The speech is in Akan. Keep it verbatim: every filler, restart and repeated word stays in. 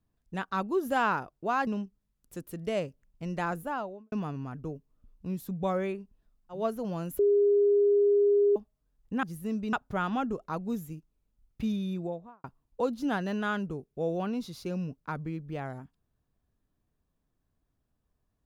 Na agudze a wɔanom tete dɛ ndadze a wɔmemamema do, nsubɔre a wɔdze hɔn nsa na gyedzen bi na prama do agudze pii wɔ hɔ a ogyina ne nan do wɔ hɔn nhyehyɛɛ mu aber biara.